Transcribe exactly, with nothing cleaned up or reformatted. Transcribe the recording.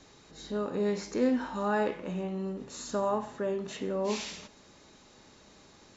So it's still hot and soft French loaf.